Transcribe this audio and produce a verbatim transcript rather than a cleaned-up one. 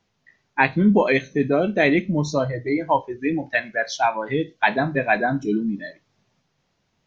اکنون با اقتدار در یک مصاحبه حافظه مبتنی بر شواهد قدم به قدم جلو می‌رویم.